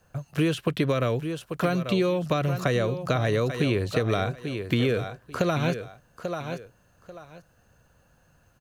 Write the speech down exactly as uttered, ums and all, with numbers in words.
बृहस्पतिबाराव क्रान्तीय बारहुंखायाव गाहायाव फैयो जेब्ला बेयो खोलाहा खोलाहा खोलाहा